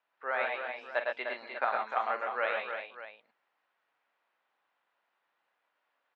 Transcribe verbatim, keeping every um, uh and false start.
brains that didn't come from her brain.